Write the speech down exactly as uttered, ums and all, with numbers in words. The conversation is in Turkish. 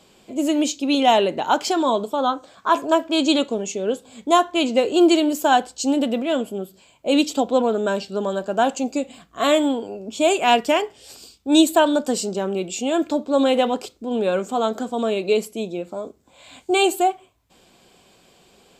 dizilmiş gibi ilerledi. Akşam oldu falan. Artık nakliyeciyle konuşuyoruz. Nakliyeci de indirimli saat için ne dedi biliyor musunuz? Ev hiç toplamadım ben şu zamana kadar. Çünkü en şey erken Nisan'da taşınacağım diye düşünüyorum. Toplamaya da vakit bulmuyorum falan, kafama gösterdiği gibi falan. Neyse.